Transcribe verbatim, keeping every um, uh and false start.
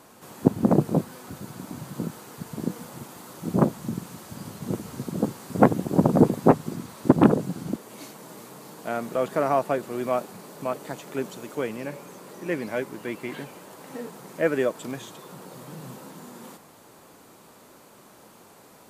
Um, but I was kind of half hopeful we might might catch a glimpse of the Queen, you know. You live in hope with beekeeping. Ever the optimist.